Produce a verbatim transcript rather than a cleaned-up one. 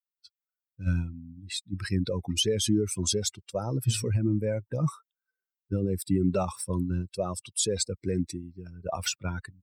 Um, die, die begint ook om zes uur, van zes tot twaalf is voor hem een werkdag. Dan heeft hij een dag van uh, twaalf tot zes, daar plant hij uh, de afspraken